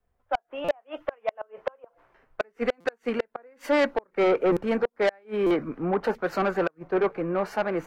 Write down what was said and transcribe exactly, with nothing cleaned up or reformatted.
A ti, a Víctor y al auditorio. Presidenta, si le parece, porque entiendo que hay muchas personas del auditorio que no saben